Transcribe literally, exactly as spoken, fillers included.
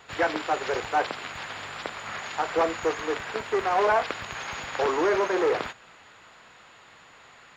y a mis adversarios, a cuantos me escuchen ahora o luego me lean.